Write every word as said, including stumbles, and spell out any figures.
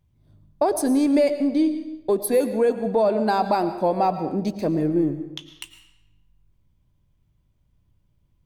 Otu n'ime ndị otu egwuregwu bọọlụ na-agba nke ọma bụ ndị Cameroon.